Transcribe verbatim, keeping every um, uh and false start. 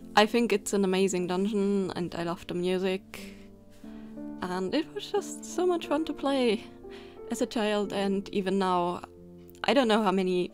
I think it's an amazing dungeon and I love the music. And it was just so much fun to play as a child, and even now, I don't know how many